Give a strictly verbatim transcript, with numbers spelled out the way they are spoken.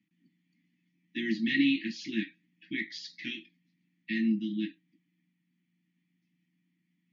There's many a slip twixt cup and the lip.